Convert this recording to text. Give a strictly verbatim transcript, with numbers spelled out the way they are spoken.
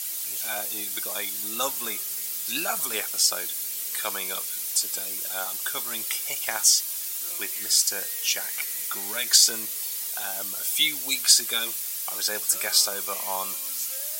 Uh, we've got a lovely, lovely episode coming up today. Uh, I'm covering Kick-Ass with Mister Jack Gregson. Um, a few weeks ago, I was able to guest over on